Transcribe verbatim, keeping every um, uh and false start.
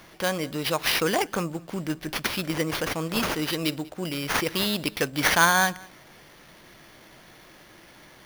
Et de Georges Chollet, comme beaucoup de petites filles des années soixante-dix, j'aimais beaucoup les séries des Clubs des Cinq.